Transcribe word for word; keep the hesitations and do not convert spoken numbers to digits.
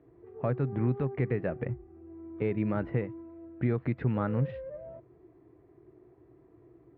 হয়তো দ্রুত কেটে যাবে। এরই মাঝে প্রিয় কিছু মানুষ